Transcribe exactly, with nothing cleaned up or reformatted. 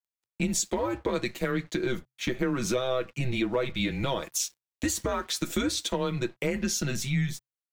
Inspired by the character of Scheherazade in the Arabian Nights, this marks the first time that Anderson has used